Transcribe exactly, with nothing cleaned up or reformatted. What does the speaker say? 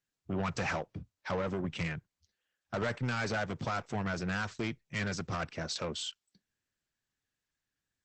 We want to help however we can. I recognize I have a platform as an athlete and as a podcast host.